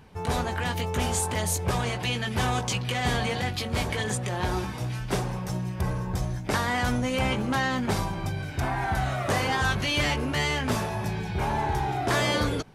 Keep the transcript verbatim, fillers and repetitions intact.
Pornographic priestess, boy, you've been a naughty girl, you let your knickers down. I am the Eggman.